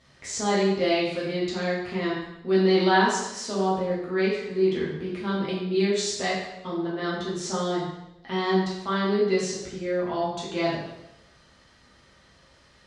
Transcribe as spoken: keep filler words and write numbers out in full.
Exciting day for the entire camp when they last saw their great leader become a mere speck on the mountain side and finally disappear altogether.